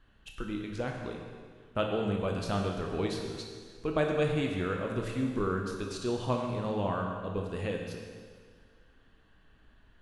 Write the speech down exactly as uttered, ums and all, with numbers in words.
pretty exactly, not only by the sound of their voices, but by the behavior of the few birds that still hung in alarm above the heads.